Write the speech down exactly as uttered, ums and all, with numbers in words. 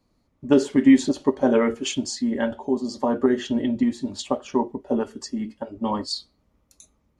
This reduces propeller efficiency and causes vibration-inducing structural propeller fatigue and noise.